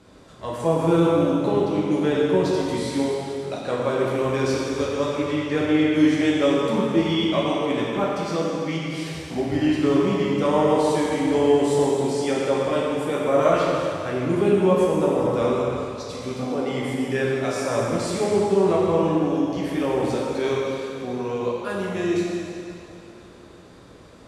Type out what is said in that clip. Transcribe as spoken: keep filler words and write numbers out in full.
En faveur ou contre une nouvelle constitution, la campagne référendaire s'est ouverte vendredi dernier deux juin dans tout le pays, alors que les partisans du pays mobilisent leurs militants. Ceux du Nord sont aussi en campagne pour faire barrage à une nouvelle loi fondamentale. Studio Tamani est fidèle à sa mission, dont la parole aux différents acteurs pour animer